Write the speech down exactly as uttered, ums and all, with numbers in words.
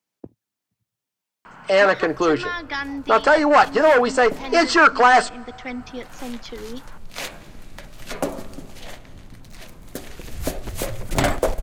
and a conclusion. I'll tell you what, you know what we say? It's your class. In the twentieth century.